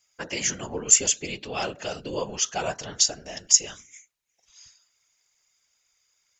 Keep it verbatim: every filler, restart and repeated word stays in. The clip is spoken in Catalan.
Mateix una evolució espiritual que el du a buscar la transcendència.